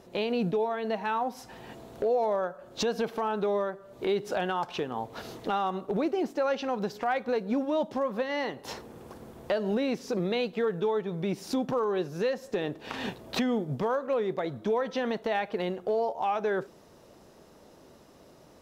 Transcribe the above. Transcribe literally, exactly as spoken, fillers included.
any door in the house or just the front door, it's an optional. Um, with the installation of the strike plate, you will prevent, at least make your door to be super resistant to burglary by door jam attack and all other